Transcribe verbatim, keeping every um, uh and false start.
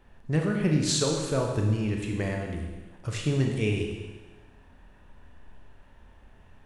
Never had he so felt the need of humanity, of human aid.